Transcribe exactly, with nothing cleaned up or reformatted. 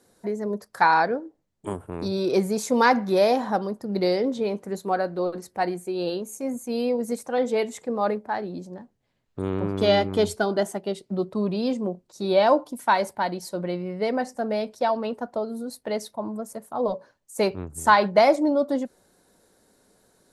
Paris é muito caro Uhum. e existe uma guerra muito grande entre os moradores parisienses e os estrangeiros que moram em Paris, né? Porque é a Hum, questão dessa ques- do turismo, que é o que faz Paris sobreviver, mas também é que aumenta todos os preços, como você falou. Você uhum. sai dez minutos de